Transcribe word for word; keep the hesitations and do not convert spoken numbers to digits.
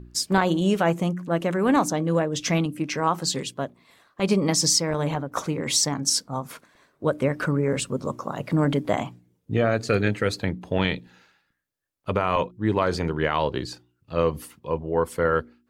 was naive, I think, like everyone else. I knew I was training future officers, but I didn't necessarily have a clear sense of what their careers would look like, nor did they. Yeah, it's an interesting point about realizing the realities of, of warfare.